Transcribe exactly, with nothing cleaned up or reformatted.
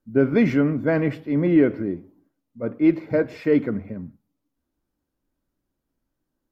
The vision vanished immediately, but it had shaken him.